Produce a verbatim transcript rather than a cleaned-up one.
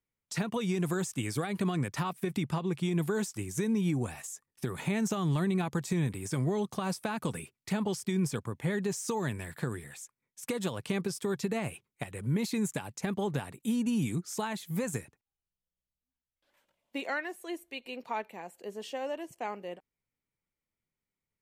Temple University is ranked among the top fifty public universities in the U S Through hands-on learning opportunities and world-class faculty, Temple students are prepared to soar in their careers. Schedule a campus tour today at admissions.temple.edu slash visit. The Earnestly Speaking podcast is a show that is founded